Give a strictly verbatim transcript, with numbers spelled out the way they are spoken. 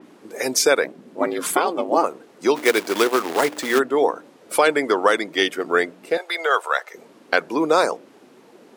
and setting. When you've found the one, you'll get it delivered right to your door. Finding the right engagement ring can be nerve-wracking. At Blue Nile,